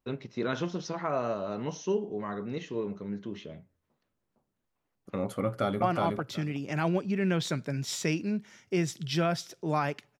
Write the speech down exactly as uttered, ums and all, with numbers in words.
افلام كتير انا شفت بصراحه نصه وما عجبنيش وما كملتوش يعني. انا اتفرجت عليه One رحت عليه opportunity, and I want you to know something. Satan is just like